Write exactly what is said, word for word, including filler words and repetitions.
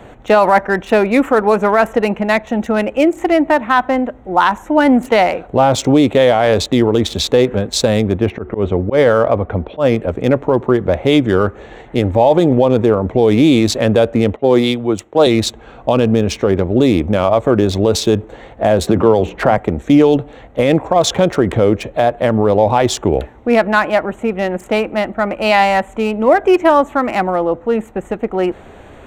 Jail records show Uford was arrested in connection to an incident that happened last Wednesday. Last week, A I S D released a statement saying the district was aware of a complaint of inappropriate behavior involving one of their employees and that the employee was placed on administrative leave. Now, Uford is listed as the girls' track and field and cross-country coach at Amarillo High School. We have not yet received a statement from A I S D nor details from Amarillo Police specifically.